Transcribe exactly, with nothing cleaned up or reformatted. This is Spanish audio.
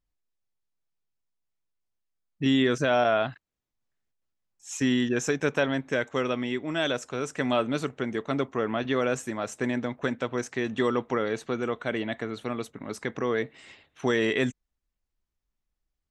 Y, o sea, sí, yo estoy totalmente de acuerdo. A mí, una de las cosas que más me sorprendió cuando probé el Mayoras, y más teniendo en cuenta pues que yo lo probé después de Locarina, que esos fueron los primeros que probé, fue el